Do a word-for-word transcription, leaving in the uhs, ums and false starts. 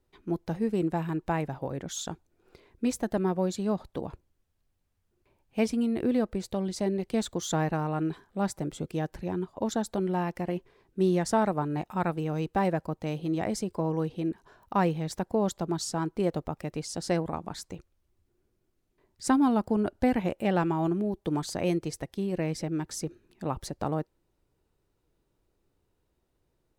mutta hyvin vähän päivähoidossa. Mistä tämä voisi johtua? Helsingin yliopistollisen keskussairaalan lastenpsykiatrian osaston lääkäri Miia Sarvanne arvioi päiväkoteihin ja esikouluihin aiheesta koostamassaan tietopaketissa seuraavasti. Samalla kun perhe-elämä on muuttumassa entistä kiireisemmäksi, lapset aloittavat